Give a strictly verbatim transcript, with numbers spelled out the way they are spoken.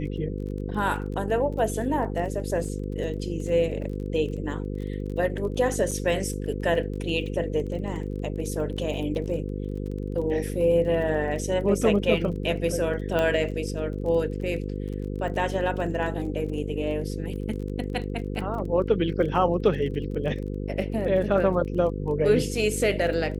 देखिए। हाँ, मतलब वो पसंद आता है सब सस चीज़ें देखना, बट वो क्या सस्पेंस कर क्रिएट कर देते ना एपिसोड के एंड पे, तो फिर ऐसे वो वो तो मतलब सेकेंड सब episode, third episode, fourth, fifth, पता चला पंद्रह घंटे बीत गए उसमें। हाँ वो तो बिल्कुल, हाँ वो तो है ही, बिल्कुल है ऐसा तो तो मतलब होगा ही। उस चीज़ से डर लगता